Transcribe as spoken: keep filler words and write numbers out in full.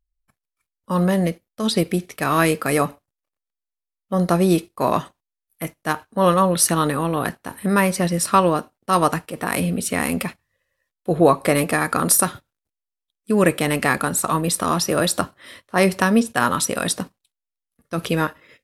on mennyt tosi pitkä aika jo, monta viikkoa, että mulla on ollut sellainen olo, että en mä itse asiassa halua tavata ketään ihmisiä enkä puhua kenenkään kanssa, juuri kenenkään kanssa omista asioista tai yhtään mistään asioista. Toki mä